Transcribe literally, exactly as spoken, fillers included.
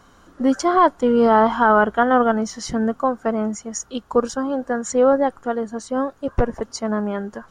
Dichas actividades abarcan la organización de conferencias y cursos intensivos de actualización y perfeccionamiento.